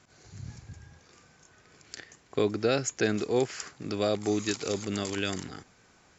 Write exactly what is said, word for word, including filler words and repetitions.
когда standoff два будет обновлено